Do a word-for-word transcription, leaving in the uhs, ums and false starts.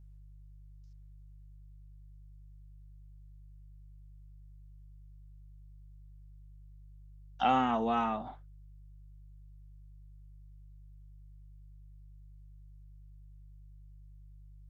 Ah, wow.